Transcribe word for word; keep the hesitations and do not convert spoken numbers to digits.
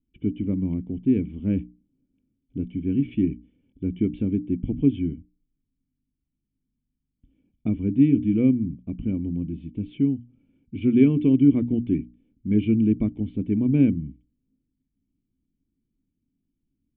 Ce que tu vas me raconter est vrai. L'as-tu vérifié? L'as-tu observé de tes propres yeux? À vrai dire, dit l'homme, après un moment d'hésitation, je l'ai entendu raconter, mais je ne l'ai pas constaté moi-même.